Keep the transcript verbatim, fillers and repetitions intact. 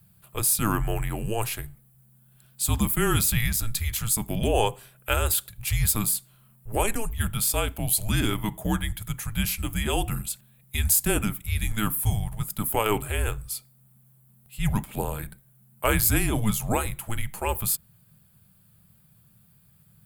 a ceremonial washing. So the Pharisees and teachers of the law asked Jesus, "Why don't your disciples live according to the tradition of the elders, instead of eating their food with defiled hands?" He replied, "Isaiah was right when he prophesied